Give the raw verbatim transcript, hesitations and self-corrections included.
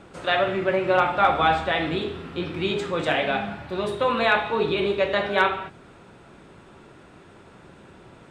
Subscriber भी बढ़ेंगे और आपका वॉच टाइम भी इंक्रीज हो जाएगा। तो दोस्तों मैं आपको ये नहीं कहता कि आप